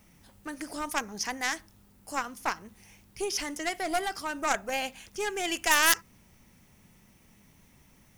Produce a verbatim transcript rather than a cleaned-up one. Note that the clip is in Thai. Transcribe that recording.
มันคือความฝันของฉันนะความฝันที่ฉันจะได้ไปเล่นละครบรอดเวย์ที่อเมริกา